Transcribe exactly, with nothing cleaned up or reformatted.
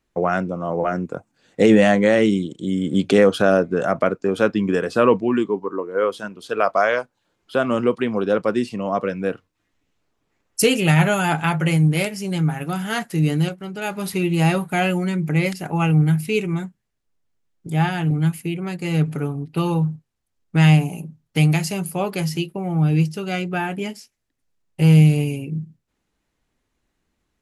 aguanta, no aguanta. Ey, ven acá y, y, y qué, o sea, te, aparte, o sea, te interesa lo público por lo que veo, o sea, entonces la paga, o sea, no es lo primordial para ti, sino aprender. Sí, claro, a- aprender, sin embargo, ajá, estoy viendo de pronto la posibilidad de buscar alguna empresa o alguna firma, ya, alguna firma que de pronto me tenga ese enfoque, así como he visto que hay varias, eh,